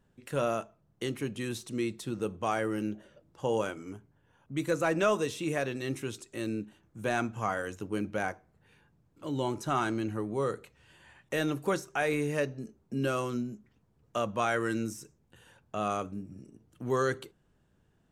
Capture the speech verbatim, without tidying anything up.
Mika introduced me to the Byron poem because I know that she had an interest in vampires that went back a long time in her work. And of course, I had known uh, Byron's um, work.